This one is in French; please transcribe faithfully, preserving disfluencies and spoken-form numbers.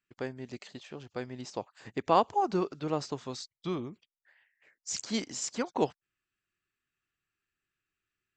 J'ai pas aimé l'écriture, j'ai pas aimé l'histoire. Et par rapport à de, de Last of Us deux, ce qui est, ce qui est encore